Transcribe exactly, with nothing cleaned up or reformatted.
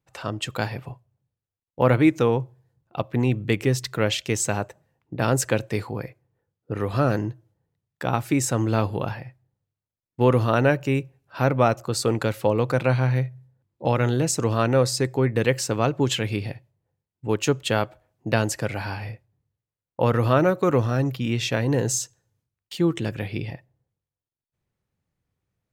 थाम चुका है वो, और अभी तो अपनी बिगेस्ट क्रश के साथ डांस करते हुए रूहान काफ़ी संभला हुआ है। वो रूहाना की हर बात को सुनकर फॉलो कर रहा है, और अनलेस रूहाना उससे कोई डायरेक्ट सवाल पूछ रही है, वो चुपचाप डांस कर रहा है। और रूहाना को रूहान की ये शाइनेस क्यूट लग रही है।